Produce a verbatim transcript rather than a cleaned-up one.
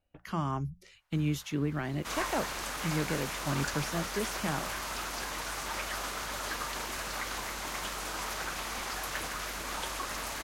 com and use Julie Ryan at checkout, and you'll get a twenty percent discount.